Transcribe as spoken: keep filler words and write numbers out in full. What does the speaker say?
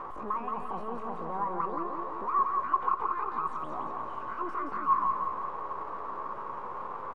Smart decisions with your money? Well, I've got the podcast for you. I'm Sean Pyle.